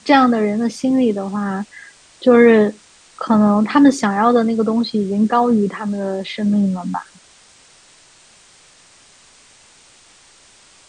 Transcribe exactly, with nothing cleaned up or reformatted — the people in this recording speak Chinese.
这样的人的心理的话，就是可能他们想要的那个东西已经高于他们的生命了吧。